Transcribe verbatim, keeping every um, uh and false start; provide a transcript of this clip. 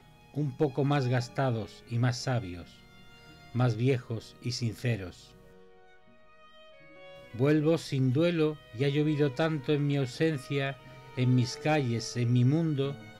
un poco más gastados y más sabios, más viejos y sinceros. Vuelvo sin duelo y ha llovido tanto en mi ausencia, en mis calles, en mi mundo,